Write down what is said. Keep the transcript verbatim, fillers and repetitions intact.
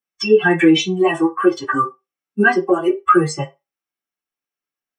Dehydration level critical. Metabolic process.